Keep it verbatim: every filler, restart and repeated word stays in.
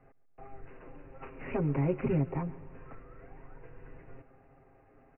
Хендай Крета.